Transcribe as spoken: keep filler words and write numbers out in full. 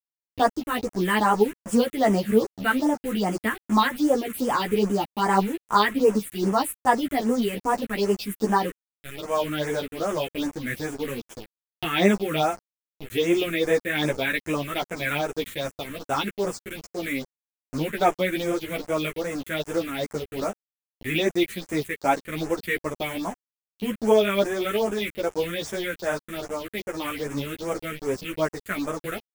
పత్తిపాటి పుల్లారావు, జ్యోతుల నెహ్రూ, వంగలపూడి అనిత, మాజీ ఎమ్మెల్సీ ఆదిరెడ్డి అప్పారావు, ఆదిరెడ్డి శ్రీనివాస్ తదితరులు ఏర్పాట్లు పర్యవేక్షిస్తున్నారు. చంద్రబాబు నాయుడు గారు కూడా లోపల నుంచి మెసేజ్ కూడా వస్తుంది. ఆయన కూడా జైల్లోనే ఏదైతే ఆయన బ్యారెక్ లో ఉన్నారో అక్కడ నిరాహార దీక్ష చేస్తా ఉన్నారు. దాన్ని పురస్కరించుకొని నూట డెబ్బై ఐదు నియోజకవర్గాల్లో కూడా ఇన్ఛార్జీలు నాయకులు కూడా రిలే దీక్షలు చేసే కార్యక్రమం కూడా చేపడతా ఉన్నాం. తూర్పుగోదావరి జిల్లాలో ఇక్కడ భువనేశ్వర్ గారు చేస్తున్నారు కాబట్టి ఇక్కడ నాలుగైదు నియోజకవర్గాలకు వెసులుబాటు ఇచ్చి అందరూ కూడా